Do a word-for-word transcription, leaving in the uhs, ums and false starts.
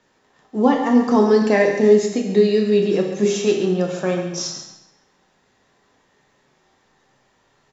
What uncommon characteristic do you really appreciate in your friends?